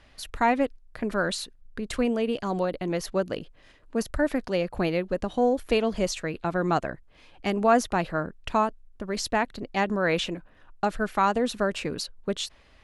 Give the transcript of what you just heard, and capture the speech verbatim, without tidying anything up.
Private converse between Lady Elmwood and Miss Woodley, was perfectly acquainted with the whole fatal history of her mother, and was by her taught the respect and admiration of her father's virtues, which